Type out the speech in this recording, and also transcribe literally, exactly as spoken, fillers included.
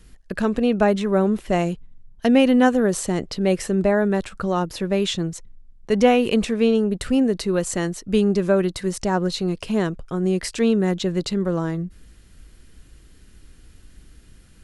Accompanied by Jerome Fay, I made another ascent to make some barometrical observations, the day intervening between the two ascents being devoted to establishing a camp on the extreme edge of the timberline.